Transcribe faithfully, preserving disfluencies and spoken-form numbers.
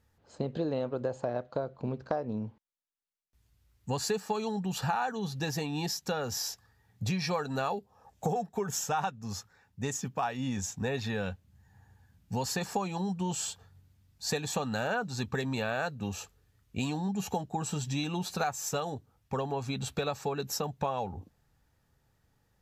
Sempre lembro dessa época com muito carinho. Você foi um dos raros desenhistas de jornal concursados desse país, né, Jean? Você foi um dos selecionados e premiados em um dos concursos de ilustração promovidos pela Folha de São Paulo.